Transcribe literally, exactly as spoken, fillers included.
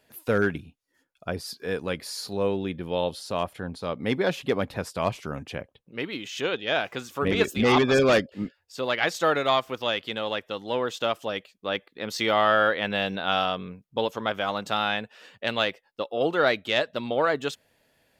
thirty, I it like slowly devolves softer and softer. Maybe I should get my testosterone checked. Maybe you should, yeah. Because for maybe, me, it's the maybe opposite. They're like so. Like I started off with like you know like the lower stuff like like M C R and then um, Bullet for My Valentine. And like the older I get, the more I just